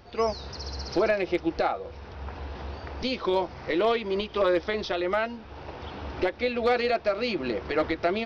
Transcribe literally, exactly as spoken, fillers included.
fueran ejecutados. Dijo el hoy ministro de Defensa alemán que aquel lugar era terrible, pero que también